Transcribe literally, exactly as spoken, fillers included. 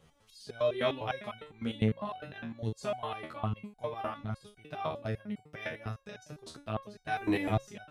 se oli ollut aika niin kuin minimaalinen, mutta samaan aikaan niin kuin kova rangaistus pitää olla ihan niin kuin periaatteessa, koska tämä on tosi tärkeä asia.